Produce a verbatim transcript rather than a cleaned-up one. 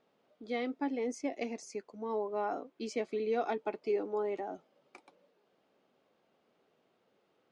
Ya en Palencia ejerció como abogado y se afilió al Partido Moderado.